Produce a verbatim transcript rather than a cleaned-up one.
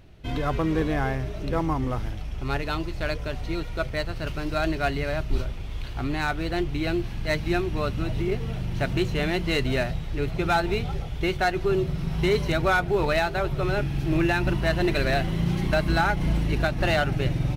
ज्ञापन देने आए हैं, क्या मामला है? हमारे गांव की सड़क कच्ची है, उसका पैसा सरपंच द्वारा निकाल लिया गया पूरा। हमने आवेदन डीएम एसडीएम गौतम दिए, छब्बीस छः में दे दिया है। उसके बाद भी तेईस तारीख को तेईस छः को आपको हो गया था, उसका मतलब मूल्यांकन पैसा निकल गया दस लाख इकहत्तर हज़ार रुपये।